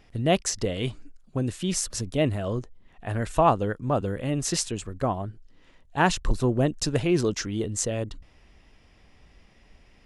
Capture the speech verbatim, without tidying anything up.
The next day, when the feast was again held, and her father, mother, and sisters were gone, Ashputtel went to the hazel tree and said,